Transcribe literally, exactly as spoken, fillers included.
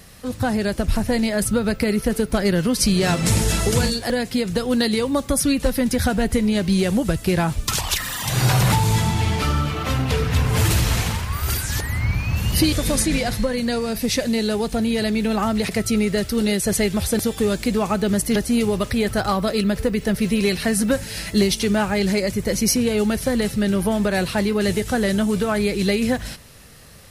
القاهرة تبحثان أسباب كارثة الطائرة الروسية. والأراك يبدأون اليوم التصويت في انتخابات نيابية مبكرة. في تفاصيل أخبارنا وفي شأن الوطني، الأمين العام لحركة نداء تونس السيد محسن سوقي يؤكد عدم استجابته وبقية أعضاء المكتب التنفيذي للحزب لاجتماع الهيئة التأسيسية يوم الثالث من نوفمبر الحالي، والذي قال أنه دعي إليه